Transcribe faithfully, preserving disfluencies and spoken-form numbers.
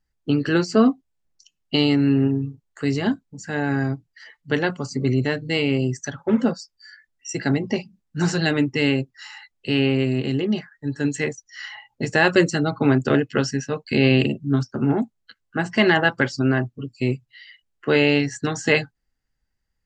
Incluso en, pues ya, o sea, ver la posibilidad de estar juntos físicamente, no solamente eh, en línea. Entonces, estaba pensando como en todo el proceso que nos tomó, más que nada personal, porque, pues, no sé,